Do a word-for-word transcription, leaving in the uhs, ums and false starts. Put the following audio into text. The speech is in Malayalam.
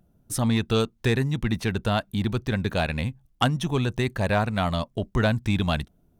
സമയത്ത് തെരഞ്ഞു പിടിച്ചെടുത്ത ഇരുപത്തിരണ്ടുകാരനെ അഞ്ചു കൊല്ലത്തെ കരാറിനാണ് ഒപ്പിടാൻ തീരുമാനി